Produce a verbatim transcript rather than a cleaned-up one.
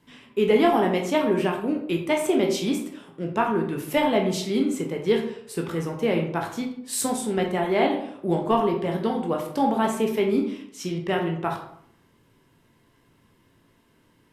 Et d'ailleurs, en la matière, le jargon est assez machiste. On parle de faire la Micheline, c'est-à-dire se présenter à une partie sans son matériel, ou encore les perdants doivent embrasser Fanny s'ils perdent une part.